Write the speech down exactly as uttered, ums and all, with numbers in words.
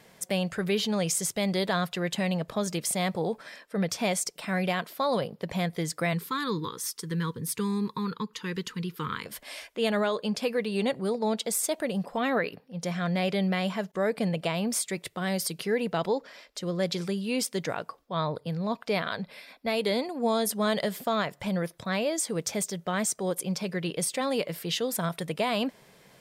It's been provisionally suspended after returning a positive sample from a test carried out following the Panthers' grand final loss to the Melbourne Storm on October twenty-fifth. The N R L Integrity Unit will launch a separate inquiry into how Naden may have broken the game's strict biosecurity bubble to allegedly use the drug while in lockdown. Naden was one of five Penrith players who were tested by Sports Integrity Australia officials after the game.